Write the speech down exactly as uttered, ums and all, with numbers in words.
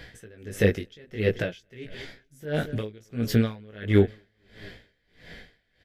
седемдесет и четири етаж три за Българско национално радио.